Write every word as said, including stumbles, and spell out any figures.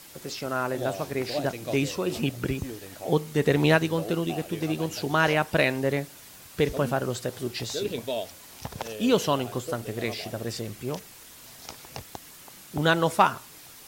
professionale, della sua crescita, dei suoi libri o determinati contenuti che tu devi consumare e apprendere per poi fare lo step successivo. Io sono in costante crescita, per esempio. Un anno fa